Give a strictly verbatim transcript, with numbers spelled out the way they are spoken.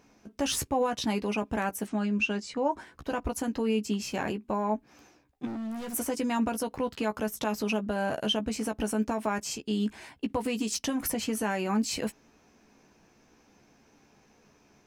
też społecznej dużo pracy w moim życiu, która procentuje dzisiaj, bo ja w zasadzie miałam bardzo krótki okres czasu, żeby, żeby się zaprezentować i, i powiedzieć, czym chcę się zająć.